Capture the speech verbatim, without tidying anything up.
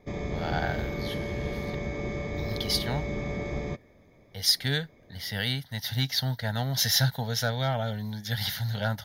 Bah, une question. Est-ce que les séries Netflix sont canon? C'est ça qu'on veut savoir, là, au lieu de nous dire qu'il faut nous réintroduire.